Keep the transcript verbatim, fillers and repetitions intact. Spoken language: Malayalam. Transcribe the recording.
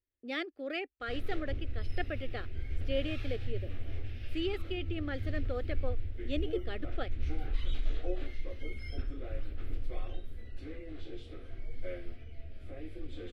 ഞാൻ കുറെ പൈസ മുടക്കി കഷ്ടപ്പെട്ടിട്ടാ സ്റ്റേഡിയത്തിലെത്തിയത്. സി എസ് കെ ടീം മത്സരം തോറ്റപ്പോ എനിക്ക് കടുപ്പായി.